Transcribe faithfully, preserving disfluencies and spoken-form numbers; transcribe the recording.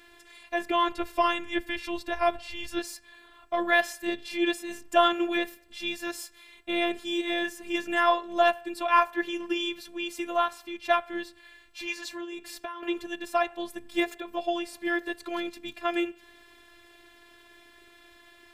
has gone to find the officials to have Jesus arrested. Judas is done with Jesus, and he is he is now left. And so after he leaves, we see the last few chapters, Jesus really expounding to the disciples the gift of the Holy Spirit that's going to be coming.